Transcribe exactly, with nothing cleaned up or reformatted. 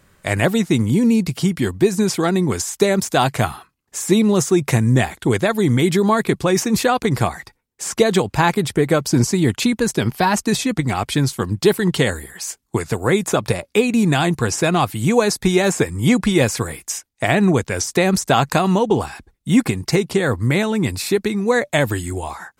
and everything you need to keep your business running with Stamps dot com. Seamlessly connect with every major marketplace and shopping cart. Schedule package pickups and see your cheapest and fastest shipping options from different carriers, with rates up to eighty-nine percent off U S P S and U P S rates. And with the Stamps dot com mobile app, you can take care of mailing and shipping wherever you are.